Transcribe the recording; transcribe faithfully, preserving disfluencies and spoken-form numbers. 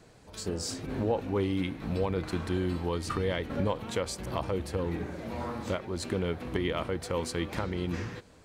What we wanted to do was create not just a hotel that was going to be a hotel so you come in,